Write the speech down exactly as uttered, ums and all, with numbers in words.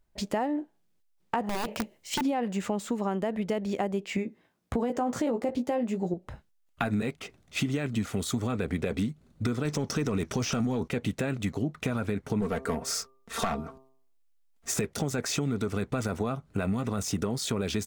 capital, Admec, filiale du fonds souverain d'Abu Dhabi A D Q, pourrait entrer au capital du groupe. Admec, filiale du fonds souverain d'Abu Dhabi, devrait entrer dans les prochains mois au capital du groupe Caravelle Promo Vacances, F R A L. Cette transaction ne devrait pas avoir la moindre incidence sur la gestion